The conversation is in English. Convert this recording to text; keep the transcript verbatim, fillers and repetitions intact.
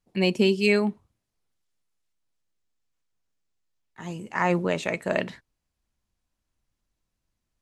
and they take you. I I wish I could.